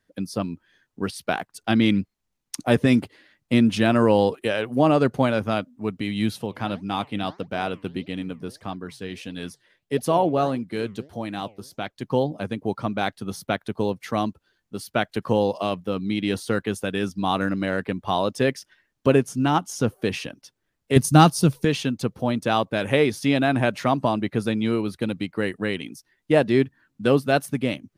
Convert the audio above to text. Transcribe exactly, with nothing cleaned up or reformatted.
in some respect. I mean, I think in general, yeah, one other point I thought would be useful kind of knocking out the bat at the beginning of this conversation is it's all well and good to point out the spectacle. I think we'll come back to the spectacle of Trump, the spectacle of the media circus that is modern American politics, but it's not sufficient. It's not sufficient to point out that, hey, C N N had Trump on because they knew it was going to be great ratings. Yeah, dude, those that's the game.